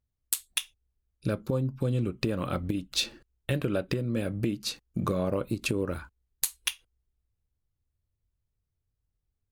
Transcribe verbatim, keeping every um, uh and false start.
Lapwony pwonyo lutino abic, ento latin me abic goro i cura.